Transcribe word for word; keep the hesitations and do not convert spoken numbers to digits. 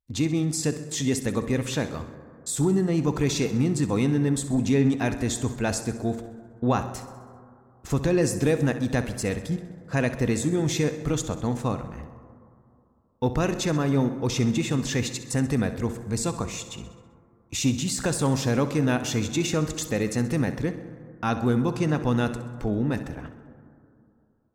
dziewięćset trzydziestego pierwszego, słynnej w okresie międzywojennym Spółdzielni Artystów Plastyków U A T. Fotele z drewna i tapicerki charakteryzują się prostotą formy. Oparcia mają osiemdziesiąt sześć centymetrów wysokości. Siedziska są szerokie na sześćdziesiąt cztery centymetry, a głębokie na ponad pół metra.